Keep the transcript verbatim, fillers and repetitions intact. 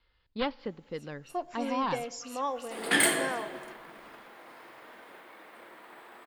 Yes, said the fiddler. Hopefully I have. They're small ones. No.